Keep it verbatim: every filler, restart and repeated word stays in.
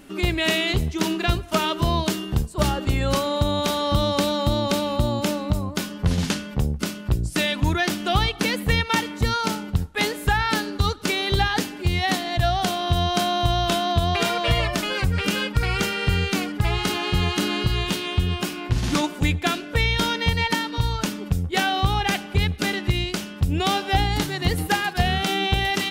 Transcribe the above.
que me ha hecho un gran favor su adiós. Seguro estoy que se marchó pensando que la quiero. Yo fui campeón en el amor y ahora que perdí no debe de saber